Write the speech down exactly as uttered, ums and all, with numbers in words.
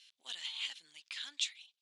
What a heavenly country.